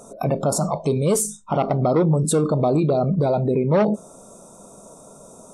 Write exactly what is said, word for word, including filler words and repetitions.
ada perasaan optimis, harapan baru muncul kembali dalam dalam dirimu.